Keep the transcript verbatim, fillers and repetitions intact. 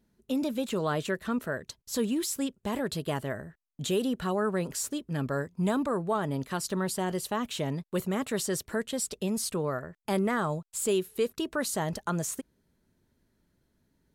Individualize your comfort so you sleep better together. J D Power ranks Sleep Number number one in customer satisfaction with mattresses purchased in-store. And now, save fifty percent on the Sleep